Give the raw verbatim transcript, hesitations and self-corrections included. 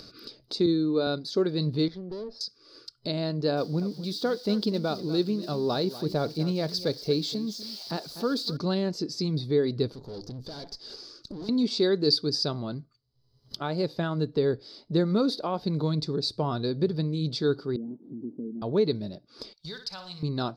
to um, sort of envision this. And uh, when you start thinking about living a life without any expectations, at first glance, it seems very difficult. In fact, when you share this with someone, I have found that they're they're most often going to respond, a bit of a knee-jerk reaction to say, now, wait a minute, you're telling me not